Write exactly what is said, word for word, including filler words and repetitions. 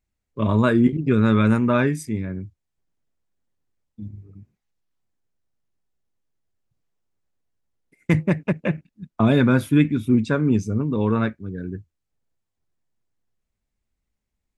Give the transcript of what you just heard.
Vallahi iyi gidiyorsun ha. Benden daha iyisin yani. Aynen, ben sürekli su içen bir insanım da oradan aklıma geldi.